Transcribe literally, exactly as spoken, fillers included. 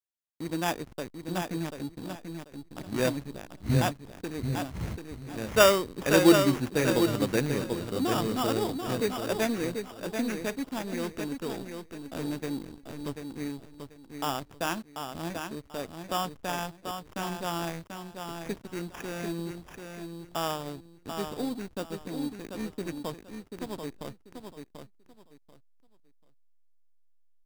Even that, it's like, even nothing happens, nothing happens. Yeah. Yeah. So, and it wouldn't be sustainable to live anyway. No, no, no, no. A venue, a venue. Every time you open a door in a venue, it's supposed to uh, staff, right? It's like star staff, sound guy, sound guy, insurance, uh, there's all these other things that usually cost, probably cost, probably cost, probably cost.